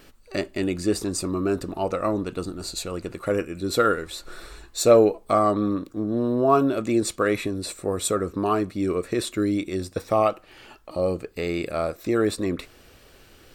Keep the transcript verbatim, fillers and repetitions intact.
an existence and momentum all their own that doesn't necessarily get the credit it deserves. So um, one of the inspirations for sort of my view of history is the thought of a uh, theorist named